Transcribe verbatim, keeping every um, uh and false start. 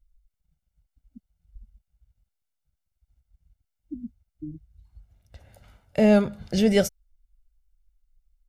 Euh, je veux dire,